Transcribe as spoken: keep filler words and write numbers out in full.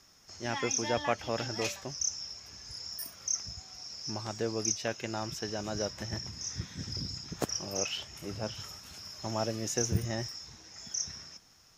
यहाँ पे पूजा पाठ हो रहे हैं दोस्तों। महादेव बगीचा के नाम से जाना जाते हैं। और इधर हमारे मिसेस भी हैं।